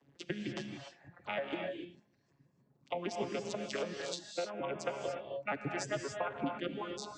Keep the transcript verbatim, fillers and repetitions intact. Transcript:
to me, I always look up some jokes that I want to tell. I could just never find good ones.